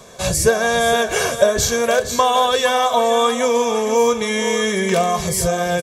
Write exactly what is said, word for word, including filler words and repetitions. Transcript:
حسين اشرد ما يا عيوني يا حسين